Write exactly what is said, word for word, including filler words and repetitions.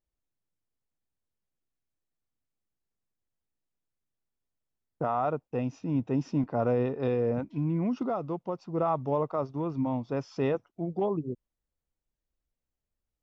Cara, tem sim, tem sim, cara. É, é, nenhum jogador pode segurar a bola com as duas mãos, exceto o goleiro.